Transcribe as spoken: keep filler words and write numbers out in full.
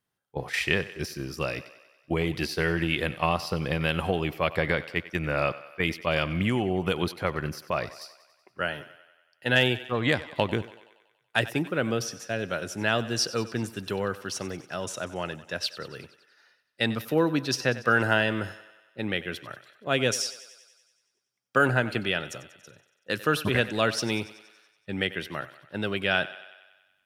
Well, shit, this is like way desserty and awesome. And then, holy fuck, I got kicked in the face by a mule that was covered in spice. Right. And I... Oh, yeah, all good. I think what I'm most excited about is now this opens the door for something else I've wanted desperately. And before we just had Bernheim and Maker's Mark. Well, I guess Bernheim can be on its own for today. At first we okay. had Larceny and Maker's Mark. And then we got